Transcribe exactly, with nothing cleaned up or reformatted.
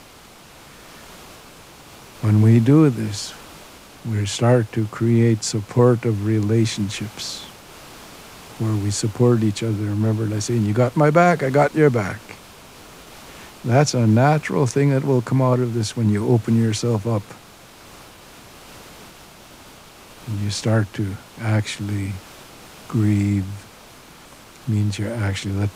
When we do this, we start to create supportive relationships where we support each other. Remember, I saying, you got my back, I got your back. That's a natural thing that will come out of this when you open yourself up. And you start to actually grieve. Means you're actually let